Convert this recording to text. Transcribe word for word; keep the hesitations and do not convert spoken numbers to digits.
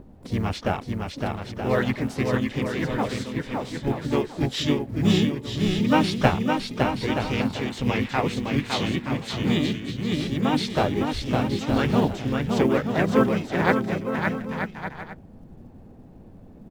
Kimashita, Kimashita, or you can say so you came to your house. Your house. So uchi ni kimashita, kimashita. They came to, to my house. My house. Uchi ni kimashita, kimashita. To my home. So wherever we act, act, act, act, act.